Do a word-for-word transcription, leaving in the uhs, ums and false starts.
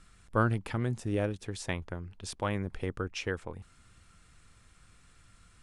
Byrne had come into the editor's sanctum, displaying the paper cheerfully.